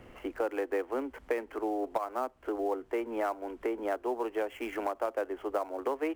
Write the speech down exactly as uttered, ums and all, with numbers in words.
țicările de vânt pentru Banat, Oltenia, Muntenia, Dobrogea și jumătatea de sud a Moldovei,